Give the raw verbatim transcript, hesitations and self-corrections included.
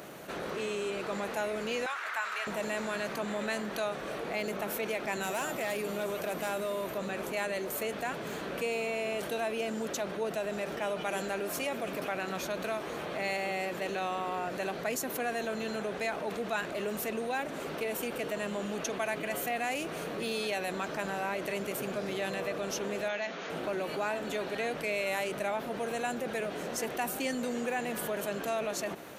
y como Estados Unidos. También tenemos en estos momentos en esta feria Canadá, que hay un nuevo tratado comercial, el CETA, que todavía hay mucha cuota de mercado para Andalucía, porque para nosotros eh, de, los, de los países fuera de la Unión Europea ocupa el once lugar, quiere decir que tenemos mucho para crecer ahí, y además Canadá hay treinta y cinco millones de consumidores, con lo cual yo creo que hay trabajo por delante, pero se está haciendo un gran esfuerzo en todos los sectores.